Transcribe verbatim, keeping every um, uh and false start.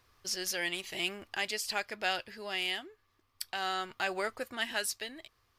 or anything. I just talk about who I am. Um, I work with my husband